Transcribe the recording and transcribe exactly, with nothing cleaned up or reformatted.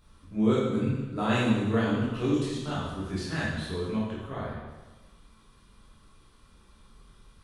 Workman, lying on the ground, closed his mouth with his hand so as not to cry.